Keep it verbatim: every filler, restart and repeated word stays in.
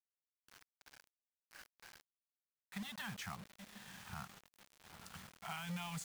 Can you do it, Trump? Uh, uh, no,